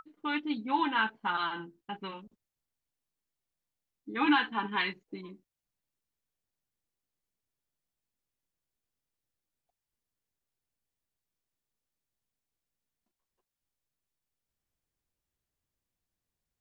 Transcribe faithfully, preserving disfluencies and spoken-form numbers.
Schildkröte Jonathan. Also Jonathan heißt sie.